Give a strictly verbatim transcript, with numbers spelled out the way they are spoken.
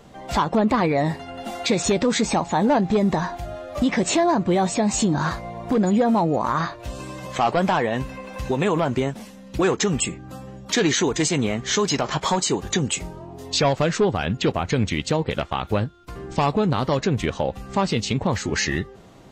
法官大人，这些都是小凡乱编的，你可千万不要相信啊，不能冤枉我啊！法官大人，我没有乱编，我有证据，这里是我这些年收集到他抛弃我的证据。小凡说完就把证据交给了法官。法官拿到证据后，发现情况属实，